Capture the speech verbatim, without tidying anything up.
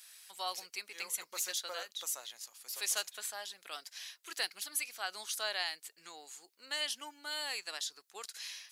Houve algum Sim, tempo e tenho eu, sempre eu muitas saudades. De passagem só, foi só foi de passagem. Só de passagem, pronto. Portanto, mas estamos aqui a falar de um restaurante novo, mas no meio da Baixa do Porto,